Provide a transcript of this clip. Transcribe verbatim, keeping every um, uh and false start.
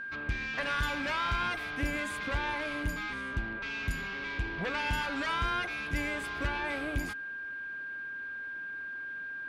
And I love this place. Well, I love this place.